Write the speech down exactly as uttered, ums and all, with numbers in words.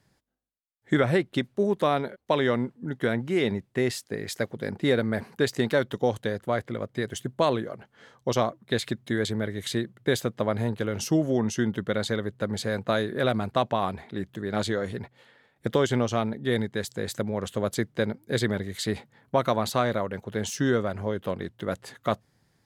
Hyvä Heikki, puhutaan paljon nykyään geenitesteistä, kuten tiedämme. Testien käyttökohteet vaihtelevat tietysti paljon. Osa keskittyy esimerkiksi testattavan henkilön suvun syntyperän selvittämiseen tai elämäntapaan liittyviin asioihin. Ja toisen osan geenitesteistä muodostavat sitten esimerkiksi vakavan sairauden, kuten syövän hoitoon liittyvät kat-